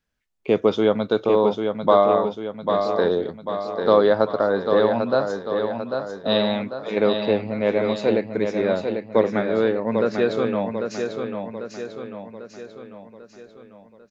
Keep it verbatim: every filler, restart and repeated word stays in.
que pues obviamente que todo pues obviamente va, todo pues obviamente va, este, obviamente va, todavía es a través de ondas, de ondas, eh, pero que generemos electricidad por medio de ondas y eso no, ondas y eso no, ondas y eso no, ondas y eso no, ondas y eso no.